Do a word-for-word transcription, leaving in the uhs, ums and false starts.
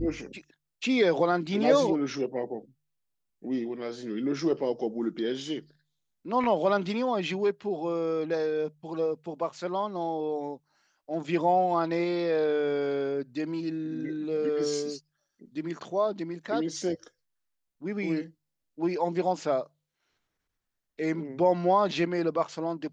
Qui, qui est Ronaldinho? Ronaldinho ne jouait pas encore. Oui, Ronaldinho. Il ne jouait pas encore pour le P S G. Non, non, Ronaldinho a joué pour, euh, le, pour, le, pour Barcelone en, environ année euh, deux mille, euh, deux mille trois, deux mille quatre. deux mille cinq. Oui, oui, oui, oui, environ ça. Et mmh. bon, moi, j'aimais le Barcelone depuis